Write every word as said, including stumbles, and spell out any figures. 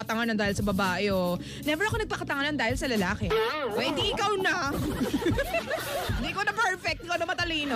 Katanganan dahil sa babae o never ako nagpakatanganan dahil sa lalaki. O, hindi ikaw na. Hindi ko na perfect, hindi ko na matalino.